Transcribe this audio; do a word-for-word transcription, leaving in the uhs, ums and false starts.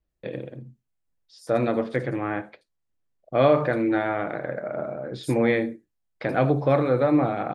آه، استنى بفتكر معاك. اه كان آه، اسمه ايه؟ كان ابو كارل ده ما